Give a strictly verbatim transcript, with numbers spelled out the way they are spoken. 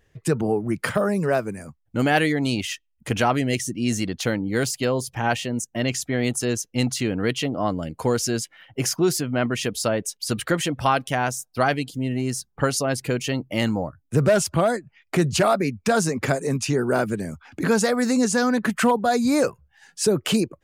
predictable, recurring revenue. No matter your niche, Kajabi makes it easy to turn your skills, passions, and experiences into enriching online courses, exclusive membership sites, subscription podcasts, thriving communities, personalized coaching, and more. The best part? Kajabi doesn't cut into your revenue because everything is owned and controlled by you. So keep